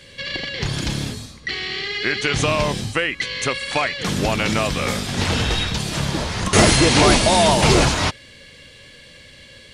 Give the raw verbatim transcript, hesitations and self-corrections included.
It is our fate to fight one another. I give my all.